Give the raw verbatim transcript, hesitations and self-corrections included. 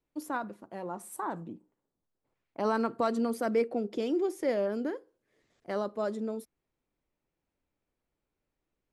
Não sabe, ela sabe. Ela não- pode não saber com quem você anda, ela pode não